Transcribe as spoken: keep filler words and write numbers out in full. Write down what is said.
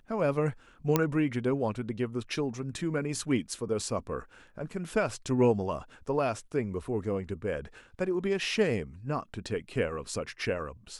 However, Monna Brigida wanted to give the children too many sweets for their supper, and confessed to Romola, the last thing before going to bed, that it would be a shame not to take care of such cherubs.